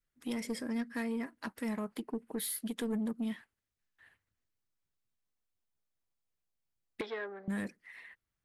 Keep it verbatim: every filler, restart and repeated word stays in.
Beasiswanya kayak apa ya, roti kukus gitu bentuknya. Iya benar.